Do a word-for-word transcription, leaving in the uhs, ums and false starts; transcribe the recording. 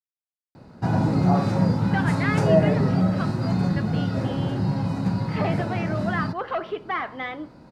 ก่อนหน้านี้ก็ยังเห็นเขาปกติดีใครจะไปรู้ล่ะว่าเขาคิดแบบนั้น